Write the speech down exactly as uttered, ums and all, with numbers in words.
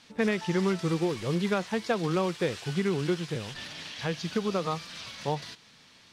팬에 기름을 두르고 연기가 살짝 올라올 때 고기를 올려주세요. 잘 지켜보다가 어?